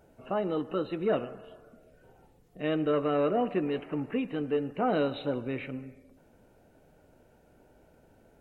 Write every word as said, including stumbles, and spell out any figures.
final perseverance and of our ultimate, complete and entire salvation